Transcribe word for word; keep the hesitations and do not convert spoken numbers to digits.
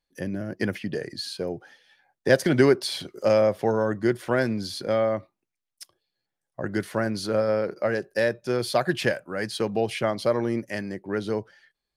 in uh, in a few days. So that's going to do it uh, for our good friends. Uh, our good friends uh, are at, at uh, Soccer Chat, right? So both Sean Sutherland and Nick Rizzo